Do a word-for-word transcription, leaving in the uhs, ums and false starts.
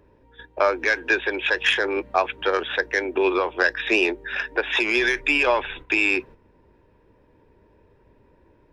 uh, get this infection after second dose of vaccine, the severity of the